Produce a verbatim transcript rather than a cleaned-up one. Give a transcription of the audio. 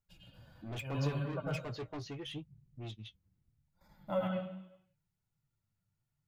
Mas pode ser, mas pode ser que consigas, sim. Diz, diz. Não,